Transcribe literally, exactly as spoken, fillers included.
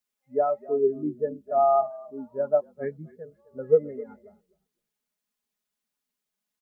या कोई रिलीजन का कोई ज्यादा ट्रेडिशन नजर नहीं आता।